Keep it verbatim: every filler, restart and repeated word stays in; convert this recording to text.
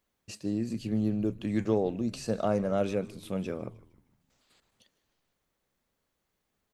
İşteyiz. iki bin yirmi dörtte Euro oldu. İki sene aynen Arjantin son cevabı.